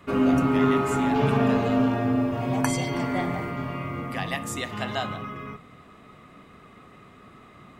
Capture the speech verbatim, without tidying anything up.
Galaxia escaldada. Galaxia escaldada. Galaxia escaldada.